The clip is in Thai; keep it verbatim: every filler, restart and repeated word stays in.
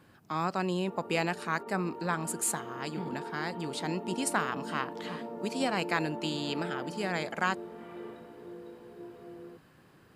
อ๋อตอนนี้ปอเปี๊ยะนะคะกำลังศึกษาออยู่นะคะ อยู่ชั้นปีที่สามค่ะ ค่ะ วิทยาลัยการดนตรี มหาวิทยาลัยราช